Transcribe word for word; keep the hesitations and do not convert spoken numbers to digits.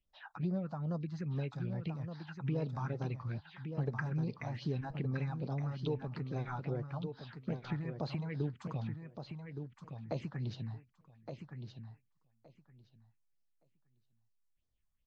अभी मैं बताऊं ना, अभी जैसे मई चल रहा है, ठीक है, अभी आज बारह तारीख को है, बट गर्मी ऐसी है ना कि मेरे यहाँ बताऊं, मैं दो पंखे लगा के बैठा हूँ, मैं सीधे पसीने में डूब चुका हूँ, पसीने में डूब चुका हूँ, ऐसी कंडीशन है, ऐसी कंडीशन है, ऐसी कंडीशन है।